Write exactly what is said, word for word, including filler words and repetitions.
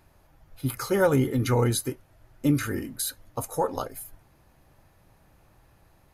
He clearly enjoys the intrigues of court life.